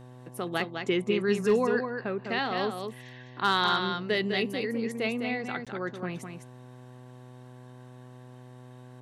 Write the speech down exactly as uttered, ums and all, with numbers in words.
select, select Disney, Disney Resort, Resort hotels. hotels. Um, um, the, the nights that you're going to be staying there is October twenty-sixth.